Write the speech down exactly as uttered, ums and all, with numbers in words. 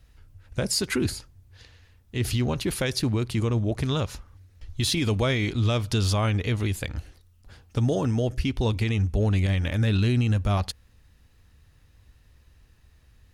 That's the truth. If you want your faith to work, you've got to walk in love. You see, the way love designed everything, the more and more people are getting born again and they're learning about